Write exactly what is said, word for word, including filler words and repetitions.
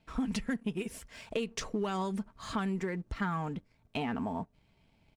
underneath a twelve hundred pound animal.